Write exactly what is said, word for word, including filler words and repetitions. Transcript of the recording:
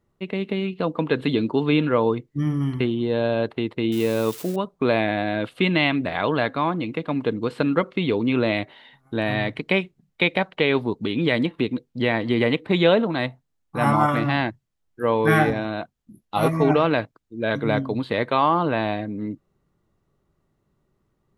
cái cái cái công công trình xây dựng của Vin rồi. Ừ. Thì ờ, thì thì ờ, Phú Quốc là phía nam đảo là có những cái công trình của Sunroof, ví dụ như là là cái cái cái cáp treo vượt biển dài nhất Việt dài dài, dài nhất thế giới luôn này, là một này À, ha. Rồi à, ờ, ở khu đó à, là là là ừ. cũng sẽ có là